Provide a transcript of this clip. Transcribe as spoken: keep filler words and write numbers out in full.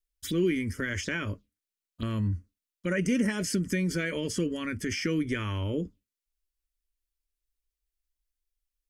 fluey and crashed out. Um, but I did have some things I also wanted to show y'all.